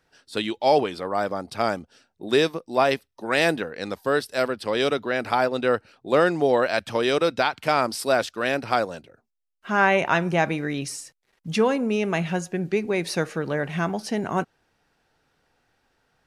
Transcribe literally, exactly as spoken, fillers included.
so you always arrive on time. Live life grander in the first ever Toyota Grand Highlander. Learn more at toyota.com slash Grand Highlander. Hi, I'm Gabby Reese. Join me and my husband, big wave surfer Laird Hamilton, on